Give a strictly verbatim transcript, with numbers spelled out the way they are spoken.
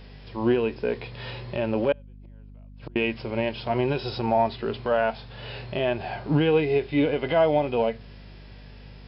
It's really thick, and the web in here is about three eighths of an inch. So I mean, this is some monstrous brass. And really, if you if a guy wanted to like